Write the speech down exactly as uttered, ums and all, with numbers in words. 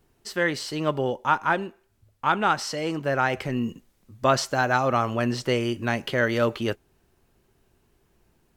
It's very singable. I, I'm I'm not saying that I can bust that out on Wednesday night karaoke.